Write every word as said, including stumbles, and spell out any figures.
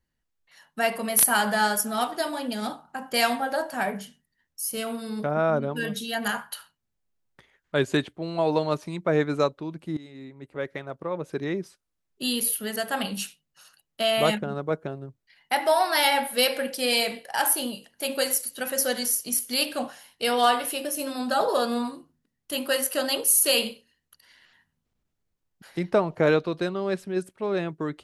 Vai começar das nove da manhã até uma da tarde. Ser um, um Caramba. dia nato. Vai ser tipo um aulão assim pra revisar tudo que meio que vai cair na prova, seria isso? Isso, exatamente. É, Bacana, bacana. é bom, né, ver, porque, assim, tem coisas que os professores explicam, eu olho e fico assim no mundo da lua. Não, tem coisas que eu nem sei. Então, cara, eu tô tendo esse mesmo problema, porque